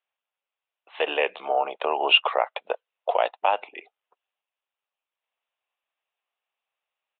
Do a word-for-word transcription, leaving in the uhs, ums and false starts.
The L E D monitor was cracked quite badly.